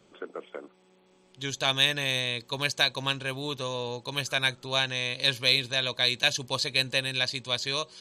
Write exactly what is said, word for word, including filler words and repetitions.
cent per cent. Justament, eh, com, està, com han rebut o com estan actuant eh, els veïns de la localitat? Suposo que entenen la situació,